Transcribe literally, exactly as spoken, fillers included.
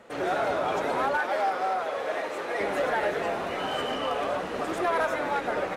చూసిన